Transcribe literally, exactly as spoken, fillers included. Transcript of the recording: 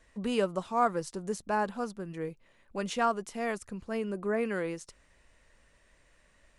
be of the harvest of this bad husbandry? When shall the tares complain the granaries?